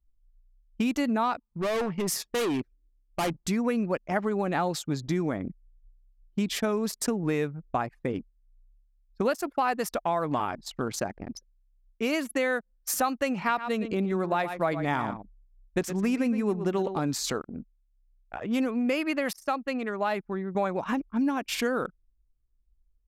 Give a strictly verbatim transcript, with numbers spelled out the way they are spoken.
He did not grow his faith by doing what everyone else was doing. He chose to live by faith. So let's apply this to our lives for a second. Is there something happening in your life right now that's leaving you a little uncertain? Uh, you know, maybe there's something in your life where you're going, well, I'm, I'm not sure.